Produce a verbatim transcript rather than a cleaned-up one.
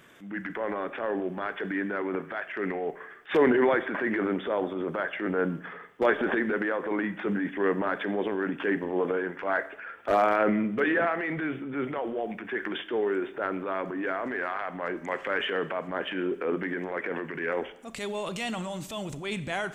we'd be putting on a terrible match. I'd be in there with a veteran or someone who likes to think of themselves as a veteran and likes to think they'll be able to lead somebody through a match and wasn't really capable of it, in fact. Um, but yeah, I mean, there's there's not one particular story that stands out. But yeah, I mean, I had my, my fair share of bad matches at the beginning, like everybody else. Okay, well, again, I'm on the phone with Wade Barrett,